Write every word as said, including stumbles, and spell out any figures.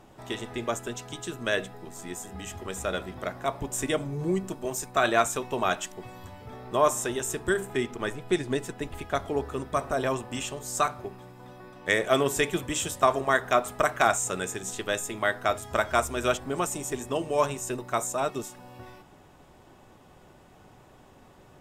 que a gente tem bastante kits médicos e esses bichos começarem a vir pra cá, putz, seria muito bom se talhasse automático. Nossa, ia ser perfeito, mas infelizmente você tem que ficar colocando pra talhar os bichos, é um saco. É, a não ser que os bichos estavam marcados pra caça, né? Se eles estivessem marcados pra caça, mas eu acho que mesmo assim, se eles não morrem sendo caçados...